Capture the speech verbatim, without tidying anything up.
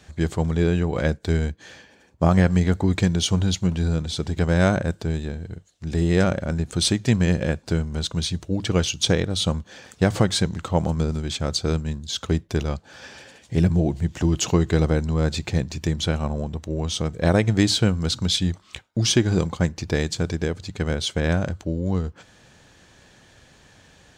Vi har formuleret jo, at øh, mange af dem ikke er godkendte sundhedsmyndighederne, så det kan være, at øh, læger er lidt forsigtige med at øh, hvad skal man sige, bruge de resultater, som jeg for eksempel kommer med, hvis jeg har taget min skridt, eller, eller målt mit blodtryk, eller hvad det nu er, de kan, de dem, så jeg render rundt og bruger. Så er der ikke en vis, hvad skal man sige, usikkerhed omkring de data, det er derfor, de kan være svære at bruge.